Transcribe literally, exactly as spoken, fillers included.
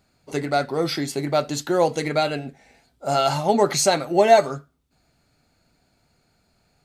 thinking about groceries, thinking about this girl, thinking about a uh, homework assignment, whatever.